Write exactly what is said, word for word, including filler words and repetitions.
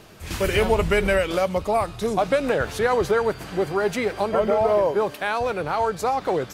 But it would have been there at eleven o'clock, too. I've been there. See, I was there with, with Reggie and Underdog, Underdog. and Bill Callen and Howard Zalkowitz.